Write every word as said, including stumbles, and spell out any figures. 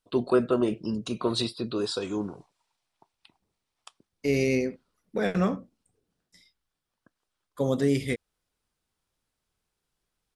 Tú cuéntame en qué consiste tu desayuno. Eh, bueno, como te dije,